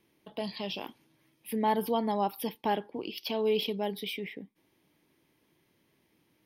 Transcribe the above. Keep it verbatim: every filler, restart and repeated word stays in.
pęcherza. Zmarzła na ławce w parku i chciało jej się bardzo siusiu.